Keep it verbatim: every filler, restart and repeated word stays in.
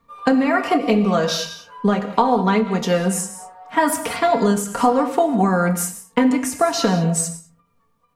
American English, like all languages, has countless colorful words and expressions.